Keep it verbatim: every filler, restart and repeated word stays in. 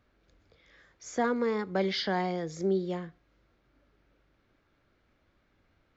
самая большая змея